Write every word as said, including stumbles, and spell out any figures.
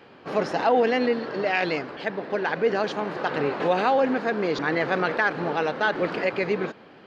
فرصة أولاً للإعلام، نحب نقول للعباد هاوش فهم في التقرير وهاو اللي ما فهماش، معناها فما تعرف مغالطات والكذب